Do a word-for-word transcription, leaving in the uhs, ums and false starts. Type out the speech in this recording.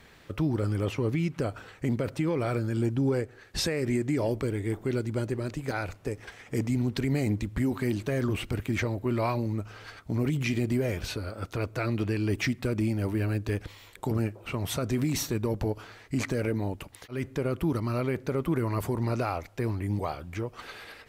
nella sua vita e in particolare nelle due serie di opere, che è quella di Matematicarte e di Nutrimenti, più che il Tellus, perché diciamo quello ha un, un'origine diversa, trattando delle cittadine ovviamente come sono state viste dopo il terremoto. La letteratura, ma la letteratura è una forma d'arte, è un linguaggio,